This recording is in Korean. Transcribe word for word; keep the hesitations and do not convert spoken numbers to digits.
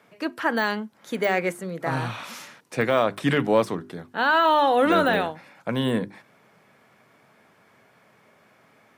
끝판왕 기대하겠습니다. 아, 제가 기를 모아서 올게요. 아, 얼마나요? 네네. 아니